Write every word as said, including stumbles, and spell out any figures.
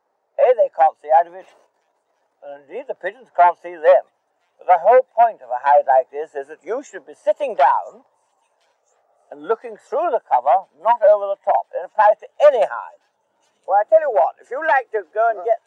A, they can't see out of it, and indeed the pigeons can't see them. But the whole point of a hide like this is that you should be sitting down and looking through the cover, not over the top. It applies to any hide. Well, I tell you what, if you like to go and get